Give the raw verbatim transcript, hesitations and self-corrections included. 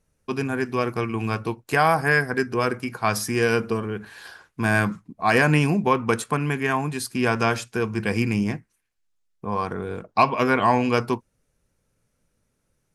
दो दिन हरिद्वार कर लूंगा तो क्या है हरिद्वार की खासियत? और मैं आया नहीं हूँ, बहुत बचपन में गया हूँ जिसकी याददाश्त अभी रही नहीं है। और अब अगर आऊंगा तो